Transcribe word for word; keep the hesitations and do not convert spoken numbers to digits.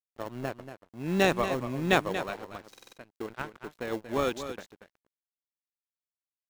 I'll never, never, never, oh, never will I have my sense to an act if they are words to me.